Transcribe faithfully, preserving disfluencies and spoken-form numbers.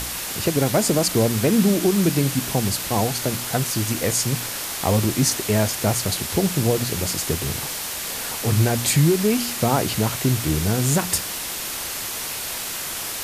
Ich habe gedacht, weißt du was, Gordon, wenn du unbedingt die Pommes brauchst, dann kannst du sie essen, aber du isst erst das, was du punkten wolltest, und das ist der Döner. Und natürlich war ich nach dem Döner satt.